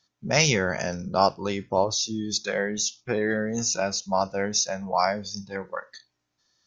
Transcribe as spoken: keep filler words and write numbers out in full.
Meyer and Dudley both use their experience as mothers and wives in their work.